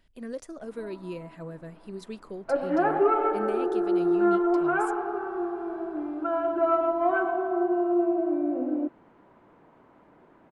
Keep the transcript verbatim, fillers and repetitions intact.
In a little over a year, however, he was recalled to India and there given a unique task.